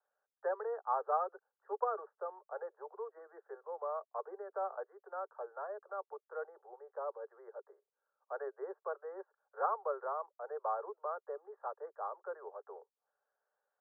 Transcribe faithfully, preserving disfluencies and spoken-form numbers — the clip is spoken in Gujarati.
તેમણે આઝાદ, છુપા રુસ્તમ અને જુગનુ જેવી ફિલ્મોમાં અભિનેતા અજીતના ખલનાયકના પુત્રની ભૂમિકા ભજવી હતી અને દેશ પરદેશ, રામ બલરામ અને બારૂદમાં તેમની સાથે કામ કર્યું હતું.